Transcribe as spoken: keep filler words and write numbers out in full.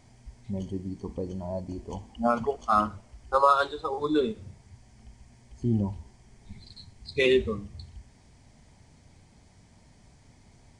Medyo dito, pwede na kaya dito. Gago ka. Tamaan dyan sa ulo eh. Sino? Skeleton.